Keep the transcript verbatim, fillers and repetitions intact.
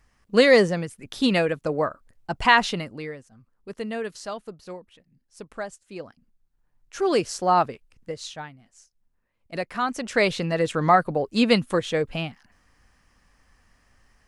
Lyrism is the keynote of the work, a passionate lyrism with a note of self-absorption, suppressed feeling. Truly Slavic, this shyness, and a concentration that is remarkable even for Chopin.